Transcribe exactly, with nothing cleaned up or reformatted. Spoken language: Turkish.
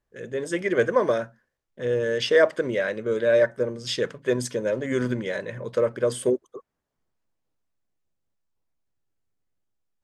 E, denize girmedim ama e, şey yaptım yani, böyle ayaklarımızı şey yapıp deniz kenarında yürüdüm yani. O taraf biraz soğuk.